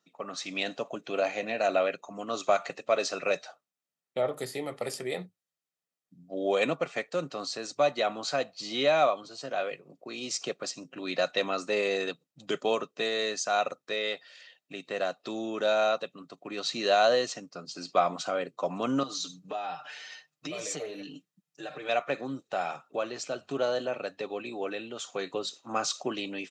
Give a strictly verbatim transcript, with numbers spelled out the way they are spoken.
conocimiento, cultura general, a ver cómo nos va. ¿Qué te parece el reto? Claro que sí, me parece bien. Bueno, perfecto. Entonces vayamos allá. Vamos a hacer, a ver, un quiz que pues incluirá temas de, de- deportes, arte, literatura, de pronto curiosidades. Entonces vamos a ver cómo nos va. Vale, Dice vale. el- la primera pregunta, ¿cuál es la altura de la red de voleibol en los juegos masculino y